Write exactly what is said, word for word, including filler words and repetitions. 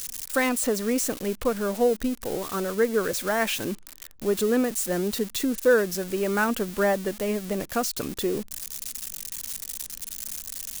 France has recently put her whole people on a rigorous ration, which limits them to two-thirds of the amount of bread that they have been accustomed to.